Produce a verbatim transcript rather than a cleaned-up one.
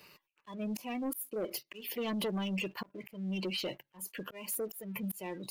An internal split briefly undermined Republican leadership as progressives and conservatives